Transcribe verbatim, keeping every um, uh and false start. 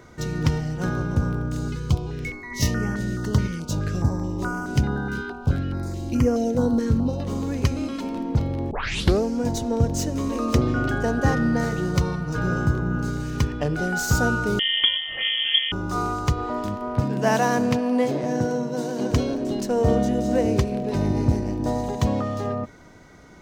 You're a memory, so much more to me than that night long ago. And there's something that I never told you, baby.